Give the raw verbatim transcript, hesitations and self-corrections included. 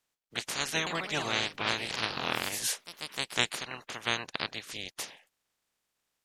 Because they were delayed by the Allies, they couldn't prevent a defeat.